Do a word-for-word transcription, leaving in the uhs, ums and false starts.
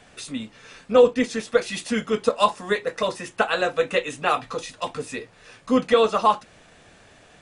me. No disrespect, she's too good to offer it. The closest that I'll ever get is now because she's opposite. Good girls are hot.